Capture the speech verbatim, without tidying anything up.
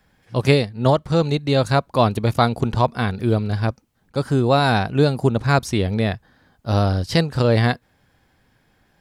โอเคโน้ตเพิ่มนิดเดียวครับก่อนจะไปฟังคุณท็อปอ่านเอือมนะครับก็คือว่าเรื่องคุณภาพเสียงเนี่ยเอ่อเช่นเคยฮะ